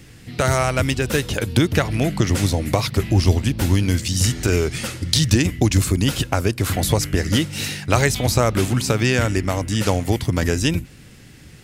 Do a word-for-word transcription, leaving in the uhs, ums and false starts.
À la médiathèque de Carmaux que je vous embarque aujourd'hui pour une visite guidée audiophonique avec Françoise Perrier, la responsable, vous le savez, hein, les mardis dans votre magazine.